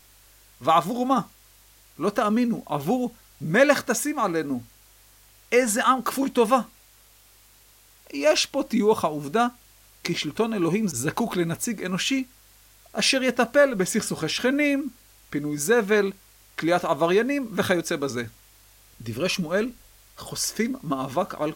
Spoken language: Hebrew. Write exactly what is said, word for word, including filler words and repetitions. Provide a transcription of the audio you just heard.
ועבור מה? לא תאמינו, עבור מלך תשים עלינו. איזה עם כפוי טובה. יש פה טיוח העובדה, כי שלטון אלוהים זקוק לנציג אנושי, אשר יטפל בסכסוכי שכנים, פינוי זבל, כליית עבריינים וכיוצא בזה. דברי שמואל חושפים מאבק על